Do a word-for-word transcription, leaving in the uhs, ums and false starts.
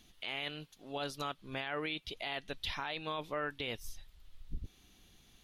and was not married at the time of her death.